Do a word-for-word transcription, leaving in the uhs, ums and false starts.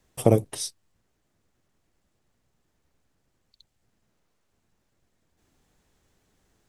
فركز.